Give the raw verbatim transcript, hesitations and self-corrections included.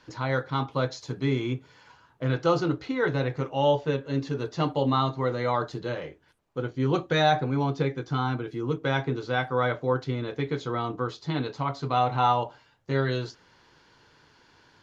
entire complex to be. And it doesn't appear that it could all fit into the Temple Mount where they are today. But if you look back, and we won't take the time, but if you look back into Zechariah fourteen, I think it's around verse ten, it talks about how there is